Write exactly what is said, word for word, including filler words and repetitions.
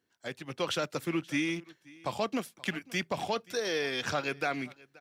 הייתי בטוח שאת אפילו תהי פחות, כאילו, תהי פחות חרדה